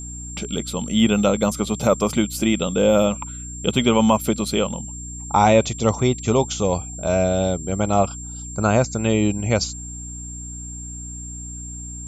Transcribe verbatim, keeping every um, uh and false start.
liksom, i den där ganska så täta slutstriden. Det är, jag tyckte det var maffigt att se honom. Nej, jag tyckte det var skitkul också. Eh, jag menar, den här hästen är ju en häst